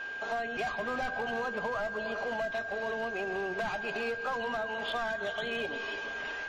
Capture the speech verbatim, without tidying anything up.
يخل لكم وجه أبيكم وتكونوا من بعده قوما صالحين